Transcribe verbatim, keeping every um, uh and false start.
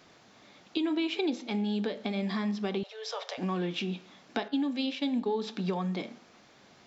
Innovation is enabled and enhanced by the use of technology, but innovation goes beyond that.